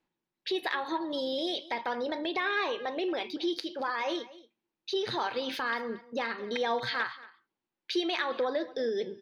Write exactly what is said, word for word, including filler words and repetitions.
พี่จะเอาห้องนี้แต่ตอนนี้มันไม่ได้มันไม่เหมือนที่พี่คิดไว้พี่ขอรีฟันอย่างเดียวค่ะพี่ไม่เอาตัวเลือกอื่น